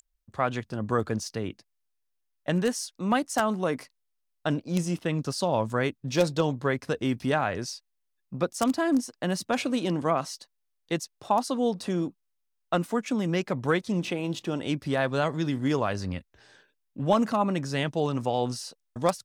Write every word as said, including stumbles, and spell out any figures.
project in a broken state. And this might sound like an easy thing to solve, right? Just don't break the A P Is. But sometimes, and especially in Rust, it's possible to unfortunately make a breaking change to an A P I without really realizing it. One common example involves Rust